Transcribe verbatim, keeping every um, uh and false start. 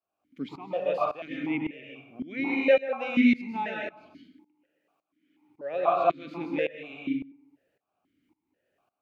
For some of us, that may be way up in the East Night. For others of us, it may be